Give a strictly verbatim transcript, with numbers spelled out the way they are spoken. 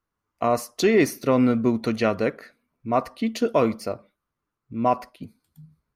A z czyjej strony był to dziadek, matki czy ojca? Matki.